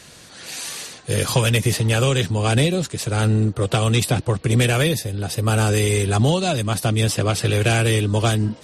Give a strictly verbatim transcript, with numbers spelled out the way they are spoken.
eh, jóvenes diseñadores moganeros que serán protagonistas por primera vez en la Semana de la Moda. Además también se va a celebrar el Mogan